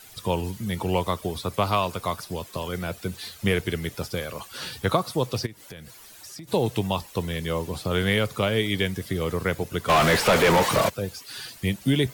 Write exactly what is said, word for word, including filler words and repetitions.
ollut niin kuin lokakuussa, että vähän alta kaksi vuotta oli näiden mielipidemittaisten ero. Ja kaksi vuotta sitten sitoutumattomien joukossa, eli ne, jotka ei identifioidu republikaaneiksi tai demokraateiksi, niin yli